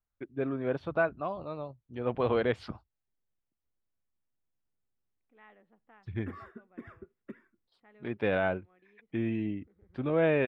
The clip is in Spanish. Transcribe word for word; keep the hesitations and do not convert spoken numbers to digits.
del universo tal. No, no, no, yo no puedo ver eso. Claro, ya está, ya pasó para vos. Ya lo viste Literal. morir. Y tú no ves